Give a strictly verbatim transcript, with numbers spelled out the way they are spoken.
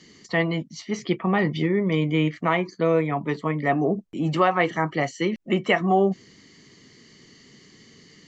C'est un édifice qui est pas mal vieux, mais les fenêtres, là, ils ont besoin de l'amour. Ils doivent être remplacés. Les thermos,